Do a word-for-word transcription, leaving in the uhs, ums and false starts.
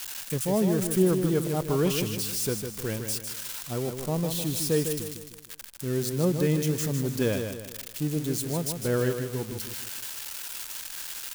If all your fear be of apparitions, said the prince, I will promise you safety. There is no danger from the dead. He that is once buried will be